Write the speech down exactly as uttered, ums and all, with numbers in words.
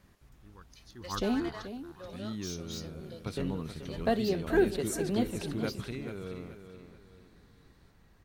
Jane? Oui, euh, pas seulement dans le secteur du But he improved it significantly.